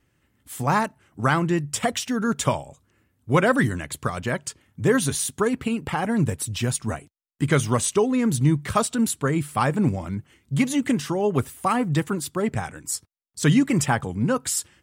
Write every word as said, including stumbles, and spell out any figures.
Flat, rounded, textured, or tall, whatever your next project, there's a spray paint pattern that's just right. Because Rust-Oleum's new Custom Spray five in one gives you control with five different spray patterns. So you can tackle nooks,